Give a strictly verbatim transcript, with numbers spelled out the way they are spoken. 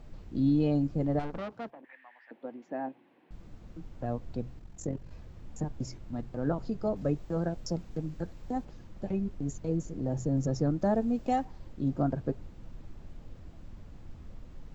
Y en General Roca también vamos a actualizar lo que es el servicio meteorológico, veintidós grados de temperatura, treinta y seis la sensación térmica, y con respecto